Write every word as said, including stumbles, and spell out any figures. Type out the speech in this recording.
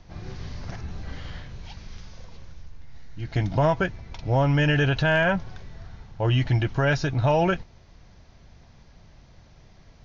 You can bump it one minute at a time, or you can depress it and hold it.